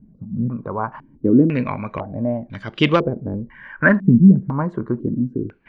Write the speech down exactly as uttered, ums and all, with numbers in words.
สองเล่มแต่ว่าเดี๋ยวเล่มหนึ่งออกมาก่อนแน่ๆนะครับคิดว่าแบบนั้นเพราะฉะนั้นสิ่งที่อยากทำมากที่สุดคือเขียนหนังสือ